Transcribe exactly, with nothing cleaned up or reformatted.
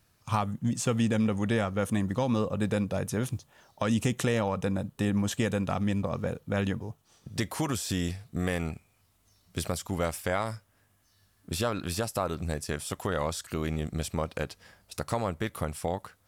har vi, så er vi dem, der vurderer, hvad for en vi går med, og det er den, der er til F'ens. Og I kan ikke klage over, at den er, det måske er den, der er mindre valuable. Det kunne du sige, men hvis man skulle være fair, hvis jeg, hvis jeg startede den her E T F, så kunne jeg også skrive ind i, med småt, at hvis der kommer en Bitcoin fork,